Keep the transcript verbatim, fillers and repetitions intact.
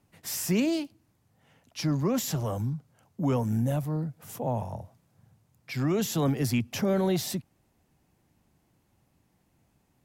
See, Jerusalem will never fall. Jerusalem is eternally secure.